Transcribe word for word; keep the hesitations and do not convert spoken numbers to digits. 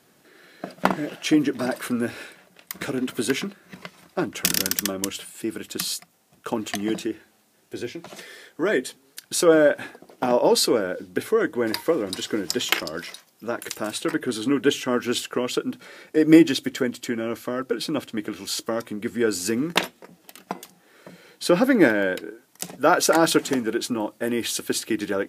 Uh, change it back from the current position and turn it around to my most favouritist continuity position. Right, so uh, I'll also, uh, before I go any further, I'm just going to discharge that capacitor because there's no discharges across it, and it may just be twenty-two nanofarad, but it's enough to make a little spark and give you a zing. So having a, that's ascertained that it's not any sophisticated ele